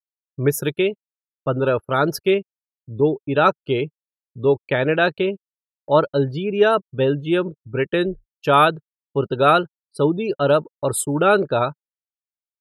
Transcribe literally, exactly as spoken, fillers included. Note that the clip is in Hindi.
मिस्र के, पंद्रह फ्रांस के, दो इराक के, दो कनाडा के और अल्जीरिया, बेल्जियम, ब्रिटेन, चाद, पुर्तगाल, सऊदी अरब और सूडान का